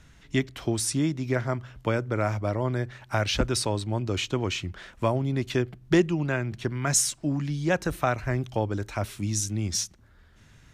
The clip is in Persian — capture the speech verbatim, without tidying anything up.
یک توصیه دیگه هم باید به رهبران ارشد سازمان داشته باشیم و اون اینه که بدونند که مسئولیت فرهنگ قابل تفویض نیست.